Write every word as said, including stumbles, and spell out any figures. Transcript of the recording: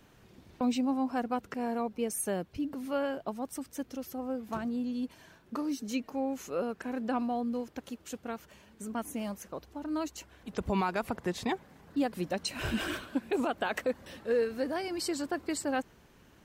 Zimową herbatkę robię z pigwy, owoców cytrusowych, wanilii, goździków, kardamonów, takich przypraw wzmacniających odporność. I to pomaga faktycznie? Jak widać. Chyba tak. Wydaje mi się, że tak pierwszy raz.